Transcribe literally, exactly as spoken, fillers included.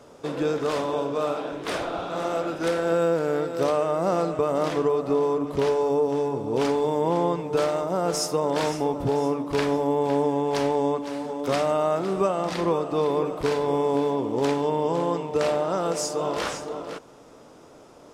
گداور کرده قلبم رو دور کن، دستامو پر کن، قلبم رو دور کن، دستام